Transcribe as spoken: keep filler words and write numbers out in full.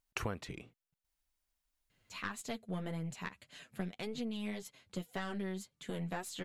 twenty. Fantastic woman in tech, from engineers to founders to investors